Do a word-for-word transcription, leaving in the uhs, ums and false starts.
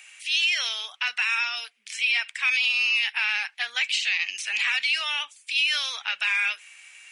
feel about the upcoming uh, elections, and how do you all feel about